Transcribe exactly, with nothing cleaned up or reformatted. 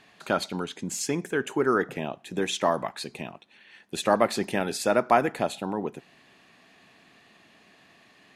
customers can sync their Twitter account to their Starbucks account. The Starbucks account is set up by the customer with the